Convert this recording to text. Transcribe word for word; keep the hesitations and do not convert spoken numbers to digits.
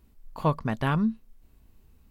Croque madame.